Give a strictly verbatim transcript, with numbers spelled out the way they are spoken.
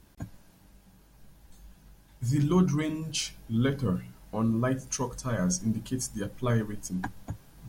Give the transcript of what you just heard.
The load range letter on light truck tires indicates their ply rating.